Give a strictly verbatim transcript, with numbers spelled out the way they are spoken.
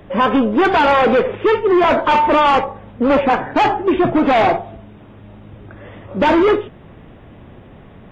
تقیه برای خیلی از افراد مشخص میشه کجاست. در یک